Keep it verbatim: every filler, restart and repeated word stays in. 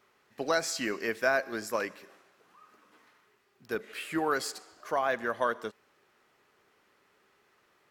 bless you if that was like the purest cry of your heart this